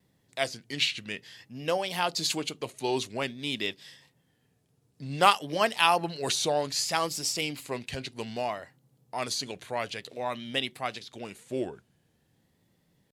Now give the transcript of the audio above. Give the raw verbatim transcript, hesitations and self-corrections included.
as an instrument, knowing how to switch up the flows when needed. Not one album or song sounds the same from Kendrick Lamar on a single project or on many projects going forward.